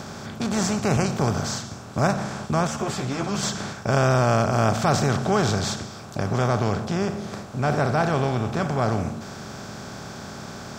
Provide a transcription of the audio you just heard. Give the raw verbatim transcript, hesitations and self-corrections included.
E desenterrei todas. Não é? Nós conseguimos uh, fazer coisas, eh, governador, que, na verdade, ao longo do tempo, Barum,